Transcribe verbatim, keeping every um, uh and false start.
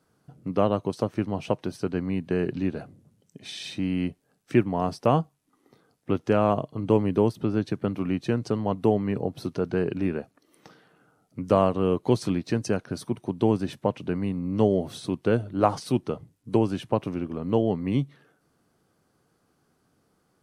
dar a costat firma șapte sute de mii de lire. Și firma asta plătea în două mii douăsprezece pentru licență numai două mii opt sute de lire. Dar costul licenței a crescut cu douăzeci și patru de mii nouă sute la sută. douăzeci și patru virgulă nouă mii